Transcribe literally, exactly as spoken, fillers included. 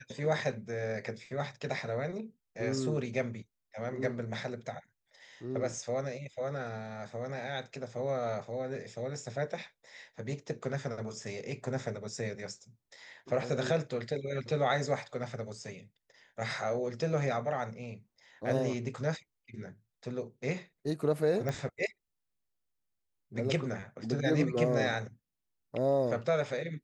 كان في واحد آه، كان في واحد كده حلواني آه، امم. سوري جنبي، تمام، جنب امم. المحل بتاعنا. امم. فبس فوانا ايه فوانا فوانا قاعد كده، فهو فهو فهو لسه فاتح، فبيكتب كنافه نابلسيه. ايه الكنافه النابلسيه دي يا اسطى؟ فرحت ايوه. دخلت قلت له إيه؟ قلت له عايز واحد كنافه نابلسيه. راح وقلت له هي عباره عن ايه؟ قال اه. لي دي كنافه بالجبنه. قلت له ايه؟ ايه كنافه ايه؟ كنافه بايه؟ قال لك كن- بالجبنه. قلت له يعني ايه بالجبن بالجبنه اه. يعني؟ اه. فبتعرف ايه؟